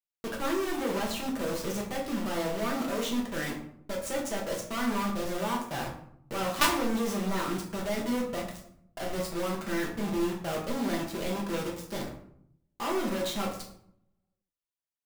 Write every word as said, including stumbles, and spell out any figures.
The climate of the western coast is affected by a warm ocean current that sets up as far north as Alaska, while high ranges and mountains prevent the effects of this warm current from being felt inland to any great extent, all of which helps